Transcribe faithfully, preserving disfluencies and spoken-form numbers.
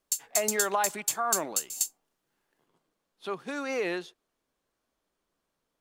and your life eternally. So who is